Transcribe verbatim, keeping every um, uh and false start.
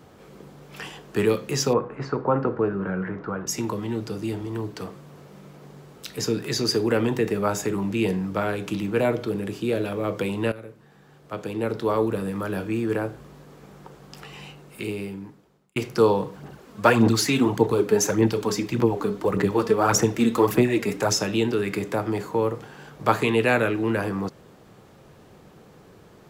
Pero eso, eso ¿cuánto puede durar el ritual? ¿Cinco minutos? ¿Diez minutos? Eso, eso seguramente te va a hacer un bien, va a equilibrar tu energía, la va a peinar, va a peinar tu aura de malas vibras. Eh, esto va a inducir un poco de pensamiento positivo porque, porque vos te vas a sentir con fe de que estás saliendo, de que estás mejor, va a generar algunas emociones.